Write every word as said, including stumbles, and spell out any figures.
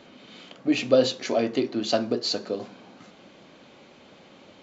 which bus should I take to Sunbird Circle